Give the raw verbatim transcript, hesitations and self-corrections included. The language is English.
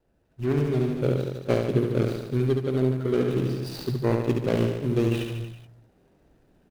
Newscenter started as independent colleges supported by a foundation.